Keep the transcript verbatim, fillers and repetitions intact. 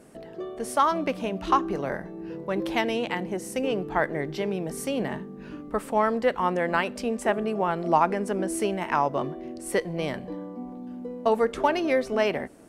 The song became popular when Kenny and his singing partner Jimmy Messina performed it on their nineteen seventy-one Loggins and Messina album, Sittin' In. Over twenty years later,